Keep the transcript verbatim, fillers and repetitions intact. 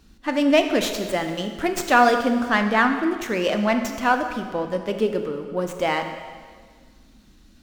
Having vanquished his enemy, Prince Jollykin climbed down from the tree and went to tell the people that the Gigaboo was dead.